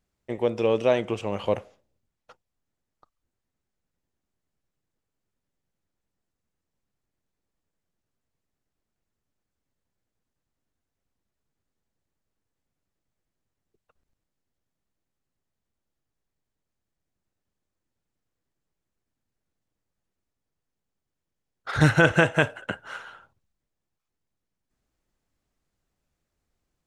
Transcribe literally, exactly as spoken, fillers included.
encuentro otra incluso mejor.